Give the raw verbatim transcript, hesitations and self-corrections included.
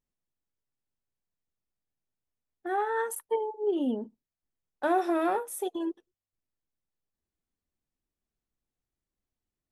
Ah, sim. Aham, sim.